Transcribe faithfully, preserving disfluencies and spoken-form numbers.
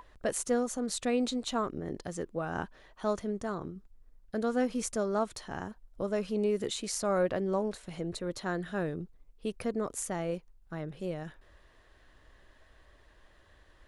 but still some strange enchantment, as it were, held him dumb, and although he still loved her, although he knew that she sorrowed and longed for him to return home, he could not say, "I am here."